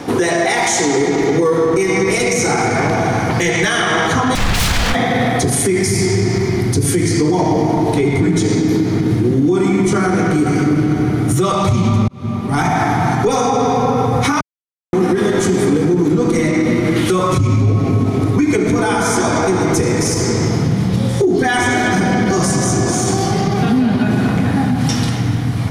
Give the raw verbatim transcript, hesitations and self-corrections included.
that actually were in exile and now coming back to fix to fix the wall. Okay, preacher, what are you trying to get at? The people, right? Well, how really truthfully, when we look at the people, we can put ourselves in the text. Ooh, Pastor, us.